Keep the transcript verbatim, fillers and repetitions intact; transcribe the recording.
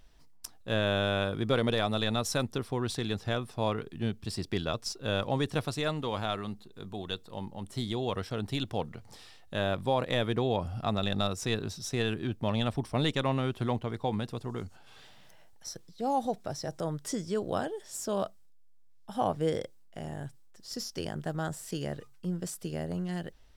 Eh, vi börjar med det, Anna-Lena. Center for Resilient Health har ju precis bildats. Eh, om vi träffas igen då här runt bordet om, om tio år och kör en till podd. Eh, var är vi då, Anna-Lena? Ser, ser utmaningarna fortfarande likadana ut? Hur långt har vi kommit? Vad tror du? Alltså, jag hoppas ju att om tio år så har vi ett system där man ser investeringar